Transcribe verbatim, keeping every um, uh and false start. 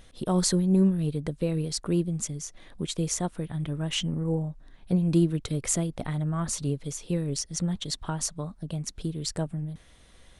He also enumerated the various grievances which they suffered under Russian rule, and endeavored to excite the animosity of his hearers as much as possible against Peter's government.